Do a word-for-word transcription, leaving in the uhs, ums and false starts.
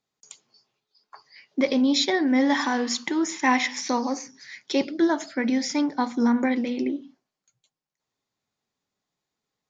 The initial mill housed two sash saws, capable of producing of lumber daily.